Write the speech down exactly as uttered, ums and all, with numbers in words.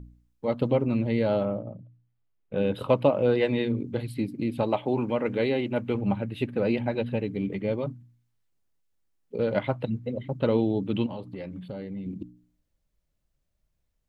واعتبرنا ان هي آه، خطأ، آه، يعني بحيث يس- يصلحوه المرة الجاية، ينبهوا ما حدش يكتب أي حاجة خارج الإجابة، آه، حتى حتى لو بدون قصد يعني، فيعني